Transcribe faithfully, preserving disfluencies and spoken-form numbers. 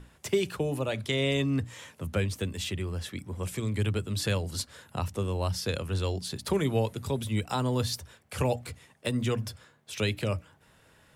take over again. They've bounced into Sherrill this week. Well, they're feeling good about themselves after the last set of results. It's Tony Watt, the club's new analyst. Croc injured, striker